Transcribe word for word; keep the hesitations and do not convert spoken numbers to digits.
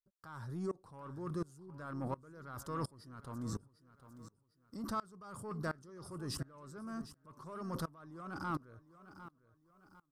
قهری و کاربرد زور در مقابل رفتار خشونت‌آمیز. این طرز برخورد در جای خودش لازمه و کار متولیان امره.